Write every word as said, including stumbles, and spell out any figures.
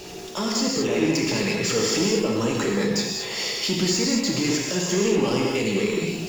After politely declining for fear of a micromint, he proceeded to give a thrilling ride anyway.